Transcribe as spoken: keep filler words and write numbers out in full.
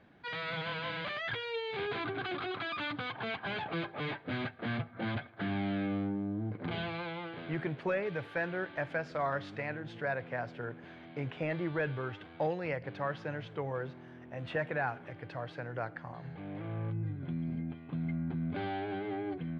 You can play the Fender F S R Standard Stratocaster in Candy Redburst only at Guitar Center stores, and check it out at guitar center dot com.